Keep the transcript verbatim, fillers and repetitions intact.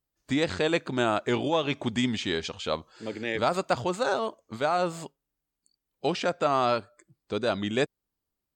תהיה חלק מהאירוע ריקודים שיש עכשיו. מגניב. ואז אתה חוזר, ואז, או שאתה, אתה יודע, מילאת